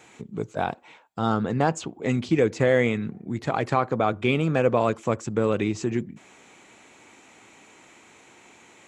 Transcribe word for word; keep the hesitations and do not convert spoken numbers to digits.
with that. Um, and that's in Ketotarian, we t- I talk about gaining metabolic flexibility. So